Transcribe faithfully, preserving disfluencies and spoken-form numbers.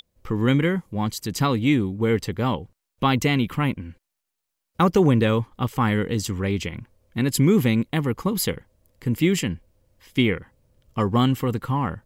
Perimeter wants to tell you where to go, by Danny Crichton. Out the window, a fire is raging, and it's moving ever closer. Confusion, fear, a run for the car.